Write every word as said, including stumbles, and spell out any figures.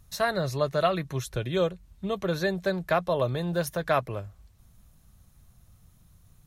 Les façanes lateral i posterior no presenten cap element destacable.